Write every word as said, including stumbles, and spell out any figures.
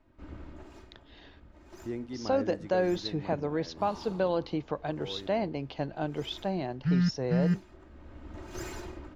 So that those who have the responsibility for understanding can understand, he said.